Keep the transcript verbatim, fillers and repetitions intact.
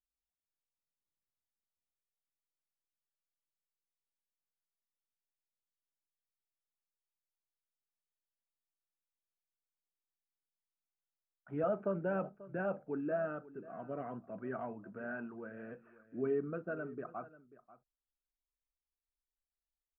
هي اصلا دهب دهب كلها بتبقى عباره عن طبيعه وجبال و... ومثلا